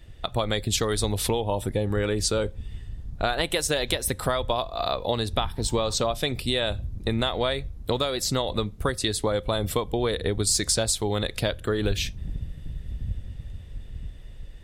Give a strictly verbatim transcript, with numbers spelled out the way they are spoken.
by making sure he's on the floor half the game, really. So uh, and it gets the, it gets the crowd uh, on his back as well. So I think, yeah, in that way, although it's not the prettiest way of playing football, it, it was successful and it kept Grealish